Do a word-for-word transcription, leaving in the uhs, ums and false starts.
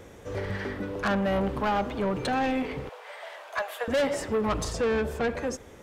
And then grab your dough. And for this, we want to focus